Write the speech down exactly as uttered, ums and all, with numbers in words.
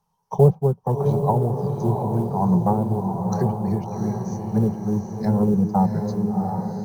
Coursework focuses almost exclusively on the Bible, Christian history, ministry, and related topics.